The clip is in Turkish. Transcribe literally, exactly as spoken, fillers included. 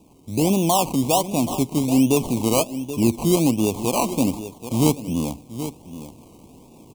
benim maaşım zaten sekiz bin beş yüz lira yetiyor mu diye sorarsanız yetmiyor.